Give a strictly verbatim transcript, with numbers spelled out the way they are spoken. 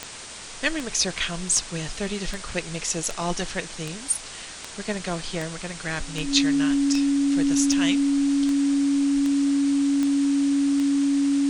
Memory Mixer comes with thirty different quick mixes, all different themes. We're going to go here and we're going to grab Nature Nut for this time.